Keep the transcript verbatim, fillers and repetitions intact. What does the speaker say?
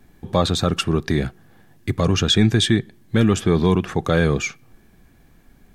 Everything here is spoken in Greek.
Πάσα Σάρξ Βρωτεία. Η παρούσα σύνθεση, μέλος Θεοδόρου του Φωκαέως.